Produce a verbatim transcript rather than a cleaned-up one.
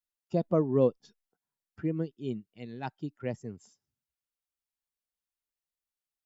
Keppel Road, Premier Inn, and Lucky Crescents.